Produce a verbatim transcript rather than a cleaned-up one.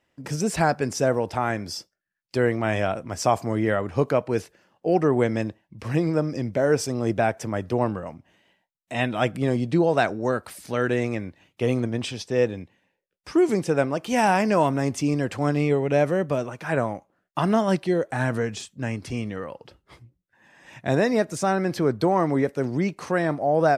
because this happened several times during my uh, my sophomore year. I would hook up with older women, bring them embarrassingly back to my dorm room. And like, you know, you do all that work flirting and getting them interested and proving to them like, yeah, I know I'm nineteen or twenty or whatever, but like, I don't, I'm not like your average nineteen year old. And then you have to sign them into a dorm where you have to re-cram all that